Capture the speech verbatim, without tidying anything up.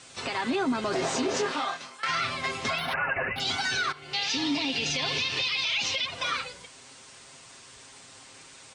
から目を守る新手法。信頼でしょ。